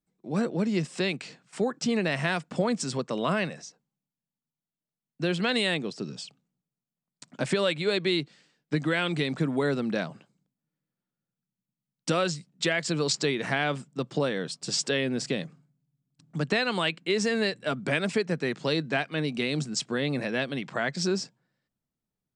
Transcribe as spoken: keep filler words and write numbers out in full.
What what do you think? fourteen and a half points is what the line is. There's many angles to this. I feel like U A B, the ground game could wear them down. Does Jacksonville State have the players to stay in this game? But then I'm like, isn't it a benefit that they played that many games in the spring and had that many practices?